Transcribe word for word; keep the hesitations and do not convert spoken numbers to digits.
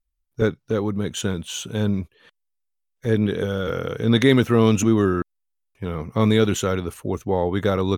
That that would make sense. And and uh, in the Game of Thrones, we were, you know, on the other side of the fourth wall. We got to look